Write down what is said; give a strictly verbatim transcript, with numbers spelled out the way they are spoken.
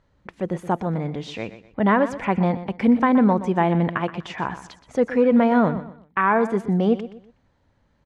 for the supplement industry. When I was pregnant, I couldn't find a multivitamin I could trust, so I created my own. Ours is made